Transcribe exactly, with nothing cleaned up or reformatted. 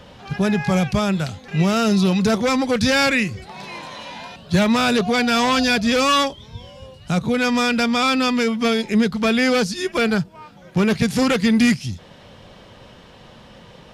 Kwani parapanda mwanzo, mtakuwa mko tayari? Jamaa alikuwa naonya ati oh hakuna maandamano imekubaliwa, si bwana bwana Kithure Kindiki.